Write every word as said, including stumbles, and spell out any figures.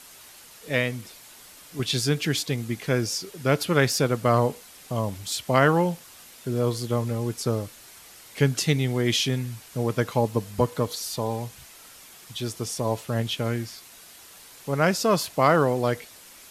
And which is interesting because that's what I said about um, Spiral. For those that don't know, it's a continuation of what they call the Book of Saw, which is the Saw franchise. When I saw Spiral, like,